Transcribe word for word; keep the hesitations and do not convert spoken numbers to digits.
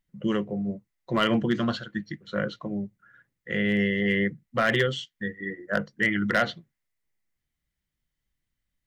futuro como, como algo un poquito más artístico, ¿sabes? Como eh, varios eh, at- en el brazo.